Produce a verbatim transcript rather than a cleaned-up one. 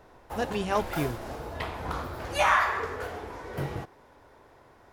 Let me help you.